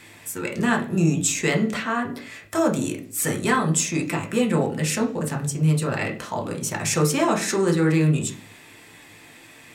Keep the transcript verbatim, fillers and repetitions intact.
思维。那女权它到底怎样去改变着我们的生活？咱们今天就来讨论一下。首先要说的就是这个女权。